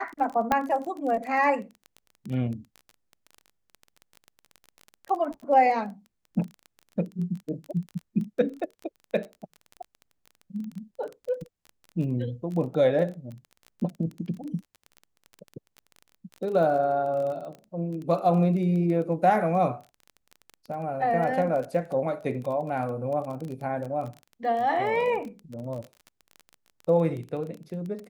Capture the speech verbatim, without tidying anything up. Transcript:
mà còn mang theo thuốc ngừa thai. Ừ. Không buồn cười à? Ừ, cũng buồn cười đấy. Tức là ông, vợ ông ấy đi công tác đúng không? Xong là, chắc là Ờ, chắc là chắc có ngoại tình, có ông nào rồi đúng không? Có thuốc trừ thai đúng không? đấy. Rồi, đúng rồi. Tôi thì tôi cũng chưa biết